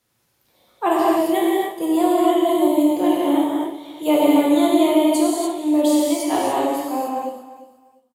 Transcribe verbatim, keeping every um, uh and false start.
Argentina tenía un gran rendimiento en la mar y Alemania había hecho inversiones a gran escala.